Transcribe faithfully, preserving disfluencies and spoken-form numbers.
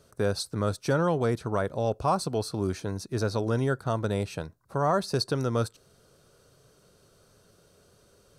this, the most general way to write all possible solutions is as a linear combination. For our system, the most